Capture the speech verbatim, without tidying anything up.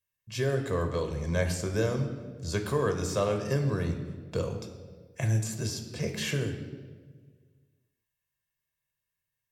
Jericho are building, and next to them, Zakur, the son of Imri, built. And it's this picture